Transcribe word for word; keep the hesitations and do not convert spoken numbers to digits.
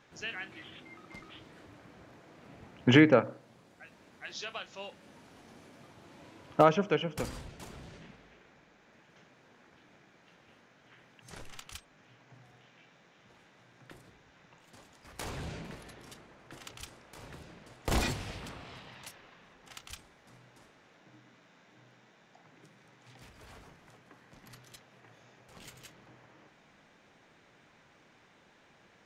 زين عندي. جيته. على الجبل فوق. اه شفته شفته.